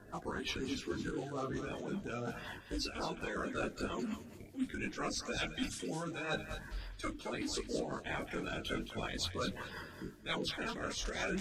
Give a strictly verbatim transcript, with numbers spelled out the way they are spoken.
Operations renewal levy that would, uh, is out there that, um, we could address that before that took place or after that took place, but that was kind of our strategy.